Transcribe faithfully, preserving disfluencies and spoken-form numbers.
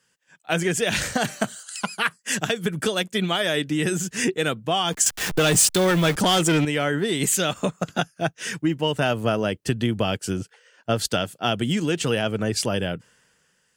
I was going to say, I've been collecting my ideas in a box that I store in my closet in the R V. So we both have uh, like to-do boxes of stuff. Uh, but you literally have a nice slide out.